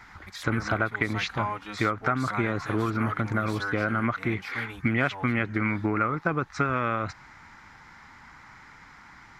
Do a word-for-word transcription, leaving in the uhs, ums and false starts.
سم سلب کې نشته یو هفته مخکې یا څلور ورځې مخکې انتظار وروسته یا نه مخکې میاشت په میاشت به مو بولول ته به څه